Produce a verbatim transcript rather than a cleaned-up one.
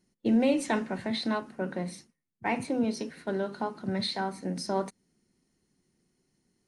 He made some professional progress, writing music for local commercials in Salt Lake City.